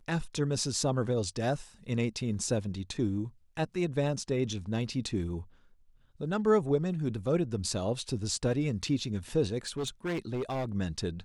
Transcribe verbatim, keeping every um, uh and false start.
After Missus Somerville's death in eighteen seventy-two, at the advanced age of ninety-two, the number of women who devoted themselves to the study and teaching of physics was greatly augmented.